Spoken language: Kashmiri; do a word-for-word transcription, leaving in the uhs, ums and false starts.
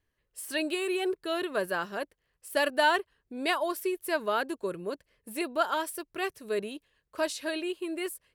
سرٛنٛگیری ین کٔر وضاحت سردار مےٚ اوسُے ژےٚ وعدٕ کوٚرمُت زِ بہٕ آسہٕ پرٛٮ۪تھ ؤری خۄشحٲلی ہٕنٛدِس۔